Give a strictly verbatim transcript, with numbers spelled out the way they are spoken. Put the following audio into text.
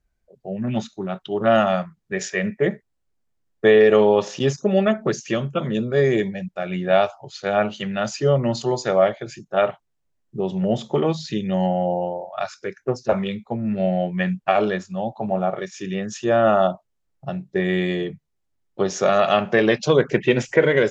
o una musculatura decente, pero sí es como una cuestión también de mentalidad. O sea, al gimnasio no solo se va a ejercitar los músculos, sino aspectos también como mentales, ¿no? Como la resiliencia ante, pues, a- ante el hecho de que tienes que regresar